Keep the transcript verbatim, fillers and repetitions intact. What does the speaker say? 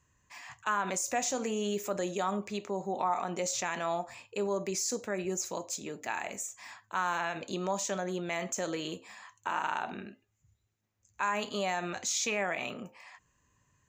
Um, especially for the young people who are on this channel, it will be super useful to you guys, um, emotionally, mentally. Um, I am sharing